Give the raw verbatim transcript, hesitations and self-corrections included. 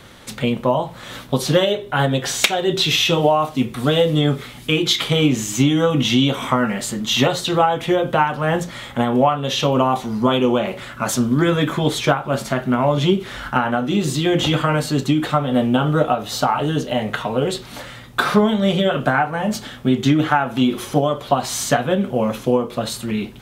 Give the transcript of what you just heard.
paintball. Well, today I'm excited to show off the brand new H K zero G harness. It just arrived here at Badlands and I wanted to show it off right away. Uh, some really cool strapless technology. Uh, now these zero G harnesses do come in a number of sizes and colors. Currently here at Badlands, we do have the four plus seven or four plus three.